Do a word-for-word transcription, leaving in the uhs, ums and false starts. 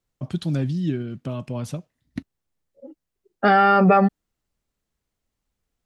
un peu ton avis euh, par rapport à ça? Euh, bah,